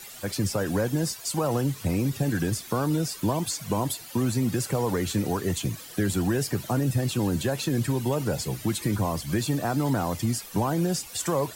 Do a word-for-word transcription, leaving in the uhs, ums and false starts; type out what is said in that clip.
Infection site redness, swelling, pain, tenderness, firmness, lumps, bumps, bruising, discoloration, or itching. There's a risk of unintentional injection into a blood vessel, which can cause vision abnormalities, blindness, stroke,